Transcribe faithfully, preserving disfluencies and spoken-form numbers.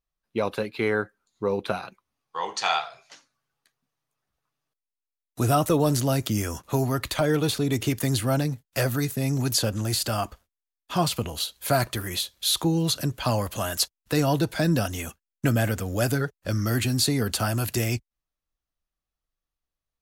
Y'all take care. Roll Tide. Roll Tide. Without the ones like you, who work tirelessly to keep things running, everything would suddenly stop. Hospitals, factories, schools, and power plants, they all depend on you. No matter the weather, emergency, or time of day,